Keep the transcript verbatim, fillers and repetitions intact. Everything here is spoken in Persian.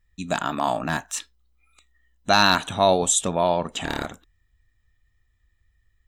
و امانت. عهدها استوار کرد